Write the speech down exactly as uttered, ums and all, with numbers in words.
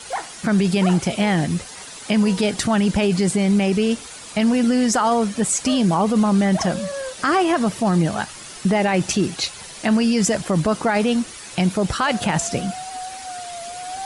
from beginning to end. And we get twenty pages in maybe, and we lose all of the steam, all the momentum. I have a formula that I teach, and we use it for book writing and for podcasting.